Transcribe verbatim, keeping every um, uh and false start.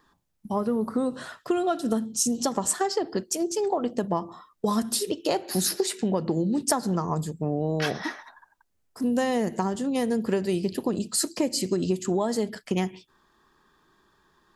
맞아. 그, 그래가지고 나 진짜 나 사실 그 찡찡거릴 때 막, 와, 티비 깨 부수고 싶은 거야. 너무 짜증나가지고. 근데 나중에는 그래도 이게 조금 익숙해지고 이게 좋아지니까 그냥